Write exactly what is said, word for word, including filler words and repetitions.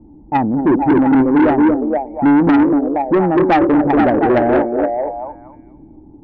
อ่านหนังสือพิมพ์มันมีหรือยังรู้ไหมเรื่องนั้นกลายเป็นข่าวใหญ่ไปแล้ว